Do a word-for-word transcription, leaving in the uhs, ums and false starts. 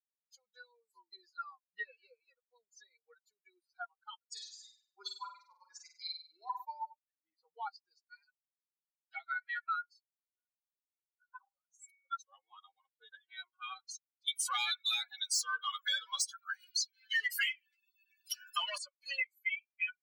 two dudes is, um, yeah, yeah, yeah, the food scene where the two dudes is having a competition. See which one of these motherfuckers can eat more food. So watch this, man. Y'all got ham hocks? That's what I want. I want to play the ham hocks, deep fried, blackened, and served on a bed of mustard greens. Pig feet. I want some pig feet and